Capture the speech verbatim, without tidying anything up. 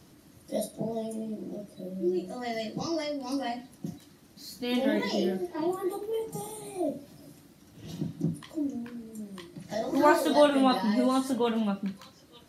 Just one. Okay. Wait, oh, wait, wait. One way, one way. Stand right here. I want to whip it. Who wants the golden weapon? Who wants the golden weapon?